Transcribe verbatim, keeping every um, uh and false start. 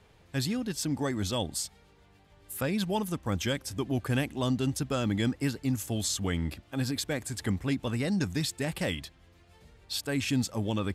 has yielded some great results. Phase one of the project that will connect London to Birmingham is in full swing and is expected to complete by the end of this decade. Stations are one of the